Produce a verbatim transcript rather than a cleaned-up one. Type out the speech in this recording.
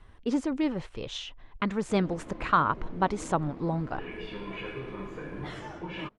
It is a river fish and resembles the carp but is somewhat longer.